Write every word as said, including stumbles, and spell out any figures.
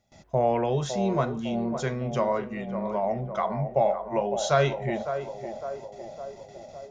何老師問現正在元朗錦壆路西舷